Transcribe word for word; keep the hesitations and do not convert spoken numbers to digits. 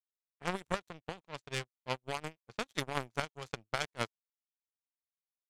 And we've heard some phone calls today of wanting, essentially wanting Zach Wilson back as